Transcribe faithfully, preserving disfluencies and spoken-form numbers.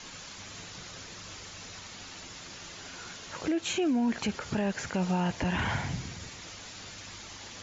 включи мультик про экскаватор.